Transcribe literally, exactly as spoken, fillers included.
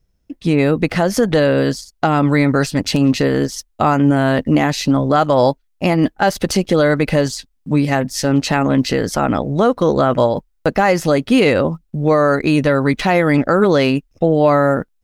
Thank you. Because of those um, reimbursement changes on the national level, and us particular because we had some challenges on a local level, but guys like you were either retiring early or